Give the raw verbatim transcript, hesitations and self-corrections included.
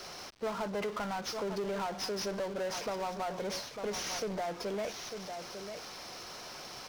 Благодарю канадскую делегацию за добрые слова в адрес председателя.